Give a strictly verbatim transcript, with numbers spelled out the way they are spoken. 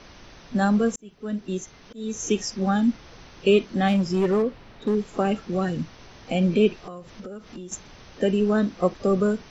Number sequence is T six one eight nine zero two five Y and date of birth is thirty-first October